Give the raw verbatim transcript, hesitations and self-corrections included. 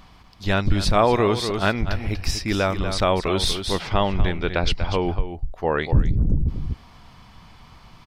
Yandusaurus and Hexilanosaurus were found in the Daspahoe quarry.